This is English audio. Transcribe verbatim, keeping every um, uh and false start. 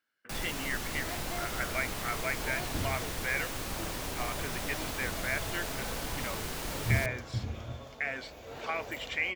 ten-year period. I, I like I like that model better because uh, it gets us there faster. You know, as as politics change.